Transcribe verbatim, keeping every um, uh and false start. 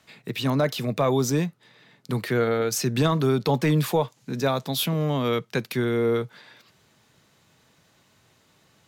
Et puis il y en a qui vont pas oser. Donc euh, c'est bien de tenter une fois, de dire attention, euh, peut-être que